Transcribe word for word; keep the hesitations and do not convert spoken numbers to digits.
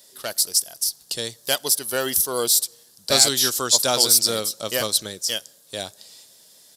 Craigslist ads. Okay. That was the very first. Those were your first of dozens Postmates. of, of yeah. Postmates. Yeah. Yeah.